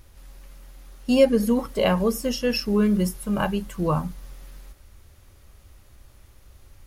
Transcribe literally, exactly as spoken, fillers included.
Hier besuchte er russische Schulen bis zum Abitur.